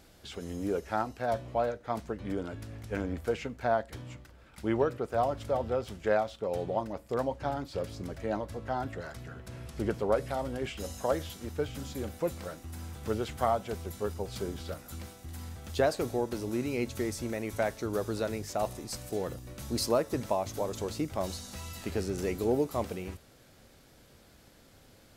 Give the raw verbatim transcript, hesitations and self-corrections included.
So when you need a compact, quiet comfort unit in an efficient package, we worked with Alex Valdez of Jasco along with Thermal Concepts, the mechanical contractor, to get the right combination of price, efficiency, and footprint for this project at Brickell City Center. Jasco Corp is a leading H V A C manufacturer representing Southeast Florida. We selected Bosch water source heat pumps because it is a global company